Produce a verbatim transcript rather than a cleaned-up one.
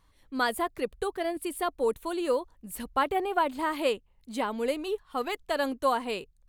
माझा क्रिप्टोकरन्सीचा पोर्टफोलिओ झपाट्याने वाढला आहे, ज्यामुळे मी हवेत तरंगतो आहे.